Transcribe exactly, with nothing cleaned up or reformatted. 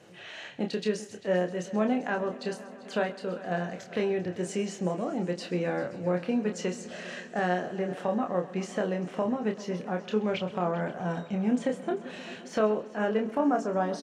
introduced uh, this morning, I will just try to uh, explain you the disease model in which we are working, which is uh, lymphoma or B-cell lymphoma, which is, are tumors of our uh, immune system. So uh, lymphomas arise